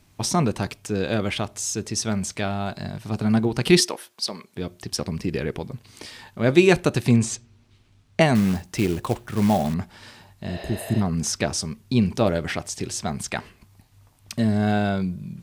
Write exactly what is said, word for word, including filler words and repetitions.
rasande takt översatts till svenska författaren Agota Kristoff, som vi har tipsat om tidigare i podden. Och jag vet att det finns en till kortroman på franska som inte har översatts till svenska.